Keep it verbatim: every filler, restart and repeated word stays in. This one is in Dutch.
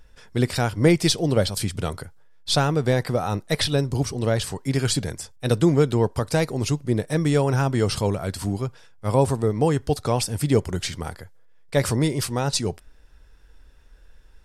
wil ik graag Metis Onderwijsadvies bedanken. Samen werken we aan excellent beroepsonderwijs voor iedere student. En dat doen we door praktijkonderzoek binnen mbo- en hbo-scholen uit te voeren, waarover we mooie podcast- en videoproducties maken. Kijk voor meer informatie op